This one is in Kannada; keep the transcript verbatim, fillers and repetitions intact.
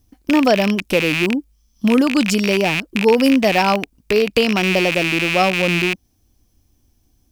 ಲಕ್ನವರಂ ಕೆರೆಯು ಮುಳುಗು ಜಿಲ್ಲೆಯ ಗೋವಿಂದರಾವ್ ಪೇಟೆ ಮಂಡಲದಲ್ಲಿರುವ ಒಂದು